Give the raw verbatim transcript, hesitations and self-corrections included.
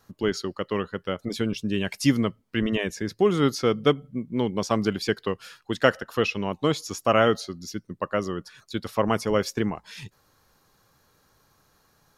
маркетплейсы, у которых это на сегодняшний день активно применяется и используется. Да, ну, на самом деле, все, кто хоть как-то к фэшну относится, стараются действительно показывать все это в формате лайвстрима.